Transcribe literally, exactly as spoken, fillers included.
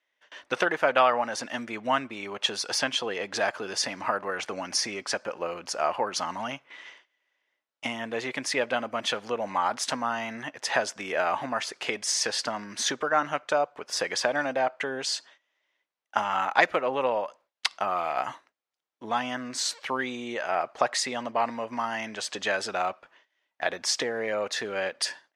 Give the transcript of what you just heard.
The thirty-five dollar one is an M V one B, which is essentially exactly the same hardware as the one C, except it loads uh, horizontally. And as you can see, I've done a bunch of little mods to mine. It has the uh, Home Arcade System Supergon hooked up with Sega Saturn adapters. Uh, I put a little uh, Lions three uh, Plexi on the bottom of mine just to jazz it up. Added stereo to it.